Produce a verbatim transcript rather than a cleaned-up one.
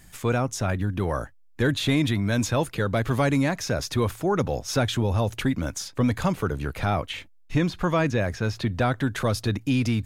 foot outside your door. They're changing men's healthcare by providing access to affordable sexual health treatments from the comfort of your couch. Hims provides access to doctor-trusted E D